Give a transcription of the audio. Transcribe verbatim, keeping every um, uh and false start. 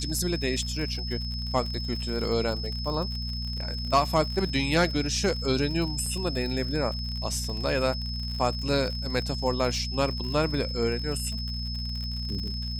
Bizi bile değiştiriyor çünkü farklı kültürleri öğrenmek falan. Yani daha farklı bir dünya görüşü öğreniyor musun da denilebilir aslında. Ya da farklı metaforlar, şunlar bunlar bile öğreniyorsun.